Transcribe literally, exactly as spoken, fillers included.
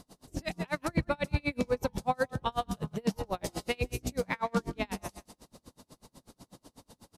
to everybody who was a part of this one. Thanks to our guests.